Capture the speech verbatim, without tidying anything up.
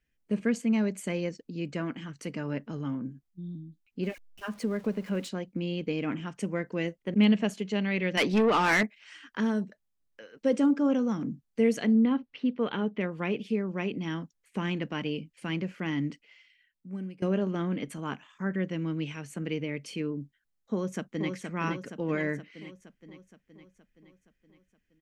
The first thing I would say is you don't have to go it alone. Mm. You don't have to work with a coach like me. They don't have to work with the manifestor generator that you are. Uh, but don't go it alone. There's enough people out there right here, right now. Find a buddy, find a friend. When we go it alone, it's a lot harder than when we have somebody there to pull us up the next rock or